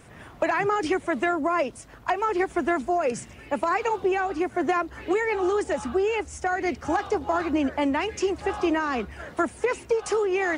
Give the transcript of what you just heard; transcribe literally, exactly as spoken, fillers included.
But I'm out here for their rights. I'm out here for their voice. If I don't be out here for them, we're going to lose this. We have started collective bargaining in nineteen fifty-nine. For fifty-two years,